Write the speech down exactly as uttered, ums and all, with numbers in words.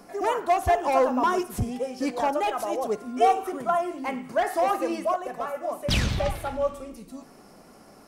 When God said Almighty, He connects it with multiplying and breast. So He is the Bible says in First Samuel twenty-two.